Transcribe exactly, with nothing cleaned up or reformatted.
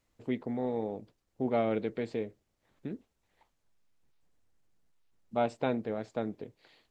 fui como jugador de P C. ¿Mm? Bastante, bastante.